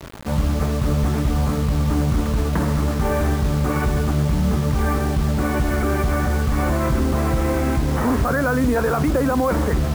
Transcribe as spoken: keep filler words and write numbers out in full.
Cruzaré la línea de la vida y la muerte.